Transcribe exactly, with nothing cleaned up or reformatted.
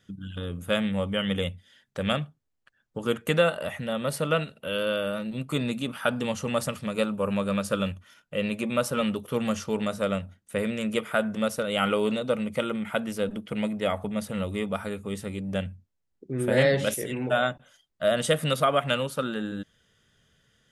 آه، فاهم هو بيعمل ايه. تمام. وغير كده احنا مثلا آه، ممكن نجيب حد مشهور مثلا في مجال البرمجة مثلا. آه، نجيب مثلا دكتور مشهور مثلا، فاهمني. نجيب حد مثلا، يعني لو نقدر نكلم حد زي الدكتور مجدي يعقوب مثلا، لو جه يبقى حاجة كويسة جدا. فاهم. ماشي. بس انت، انا شايف ان صعب احنا نوصل